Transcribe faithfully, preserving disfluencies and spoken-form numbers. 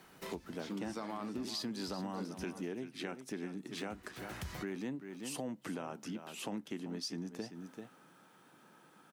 popülerken şimdi zamanı şimdi zamanıdır diyerek Jacques Brel, Jacques Brel'in son plağı deyip son kelimesini de